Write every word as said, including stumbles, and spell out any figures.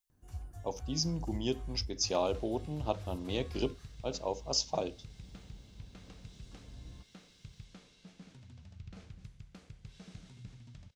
Auf diesem gummierten Spezialboden hat man mehr Grip als auf Asphalt.